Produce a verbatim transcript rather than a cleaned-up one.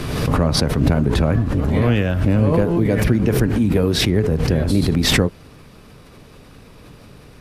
across that from time to time. Oh yeah, yeah. We got we got three different egos here that uh, yes. need to be stroked.